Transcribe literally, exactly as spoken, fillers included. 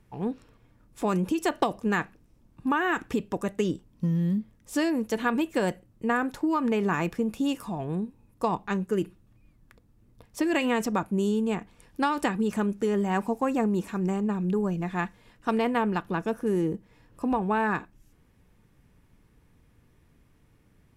ฝนที่จะตกหนักมากผิดปกติซึ่งจะทำให้เกิดน้ำท่วมในหลายพื้นที่ของเกาะอังกฤษซึ่งรายงานฉบับนี้เนี่ยนอกจากมีคำเตือนแล้วเขาก็ยังมีคำแนะนำด้วยนะคะคำแนะนำหลักๆก็คือเขามองว่า